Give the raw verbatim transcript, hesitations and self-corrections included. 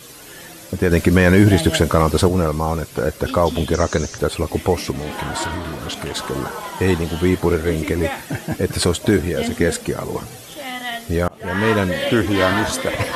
Ja tietenkin meidän yhdistyksen kannalta se unelma on, että, että kaupunkirakenne pitäisi olla kuin possumunkki, missä hiljaus keskellä. Ei niin kuin Viipurin rinkeli, että se olisi tyhjää se keskialue. Ja, ja meidän tyhjää mistä?